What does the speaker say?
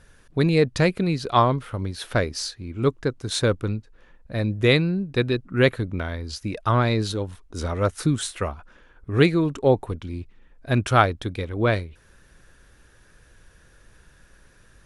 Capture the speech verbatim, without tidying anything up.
When he had taken his arm from his face, he looked at the serpent, and then did it recognize the eyes of Zarathustra, wriggled awkwardly, and tried to get away.